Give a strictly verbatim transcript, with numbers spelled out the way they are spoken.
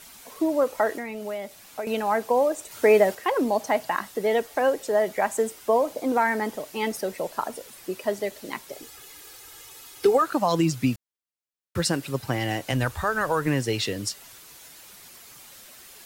who we're partnering with, or, you know, our goal is to create a kind of multifaceted approach that addresses both environmental and social causes because they're connected. The work of all these B percent for the Planet and their partner organizations